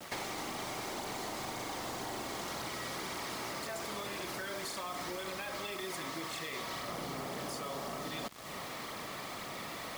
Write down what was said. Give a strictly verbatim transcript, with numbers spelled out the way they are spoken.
Testimony to fairly soft wood, and that blade is in good shape. And so it is